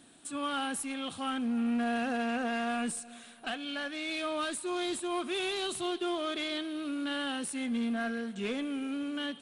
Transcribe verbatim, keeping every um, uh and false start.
الوسواس الخناس الذي يوسوس في صدور الناس من الجنة